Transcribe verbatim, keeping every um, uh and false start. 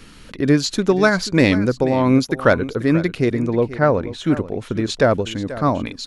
It is to the last name that belongs the credit of indicating the locality suitable for the establishing of colonies.